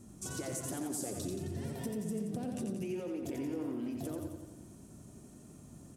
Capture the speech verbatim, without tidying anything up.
Ya estamos aquí. Desde el Parque Hundido, mi querido Rulito.